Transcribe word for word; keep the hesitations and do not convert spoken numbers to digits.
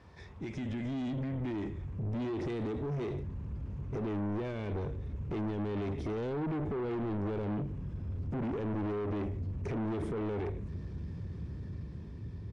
eki jogii ɓiɓɓe biyeteeɗe ɓohe eɗen ñaada e ñamele keewɗe ko wayno njaram ɓuri anndireede kañƴe follere